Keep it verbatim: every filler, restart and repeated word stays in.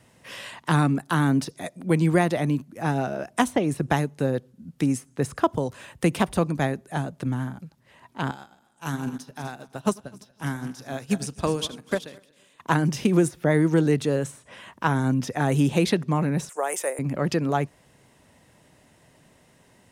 Um, and when you read any uh, essays about the these this couple, they kept talking about uh, the man uh, and uh, the husband, and uh, he was a poet and a critic, and he was very religious, and uh, he hated modernist writing or didn't like